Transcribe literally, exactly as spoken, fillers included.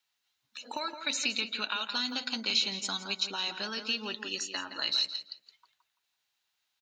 The court proceeded to outline the conditions on which liability would be established.